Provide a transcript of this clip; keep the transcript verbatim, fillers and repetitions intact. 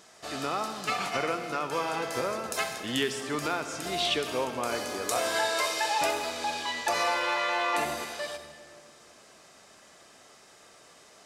Нам рановато, есть у нас еще дома дела.